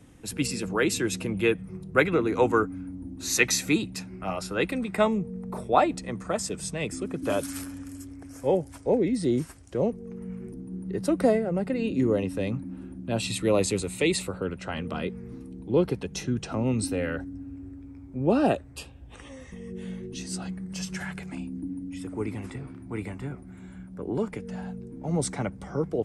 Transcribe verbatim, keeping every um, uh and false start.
a species of racers can get regularly over six feet. Uh, so they can become quite impressive snakes. Look at that. Oh, oh, easy. Don't, it's okay. I'm not gonna eat you or anything. Now she's realized there's a face for her to try and bite. Look at the two tones there. What? She's like, just tracking me. She's like, what are you gonna do? What are you gonna do? But look at that, almost kind of purple